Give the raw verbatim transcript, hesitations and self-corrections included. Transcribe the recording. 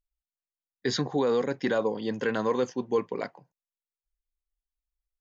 Es un jugador retirado y entrenador de fútbol polaco.